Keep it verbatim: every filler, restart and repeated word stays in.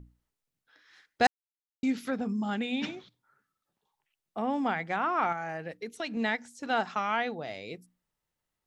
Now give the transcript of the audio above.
Thank you for the money. Oh my God. It's like next to the highway. It's